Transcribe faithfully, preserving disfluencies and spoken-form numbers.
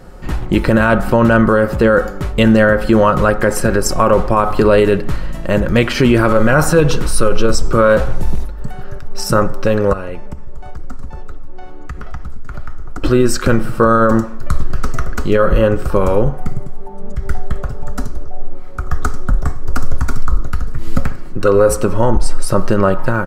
You can add phone number if they're in there if you want. Like I said, it's auto-populated. And make sure you have a message, so just put something like, please confirm your info. The list of homes, something like that.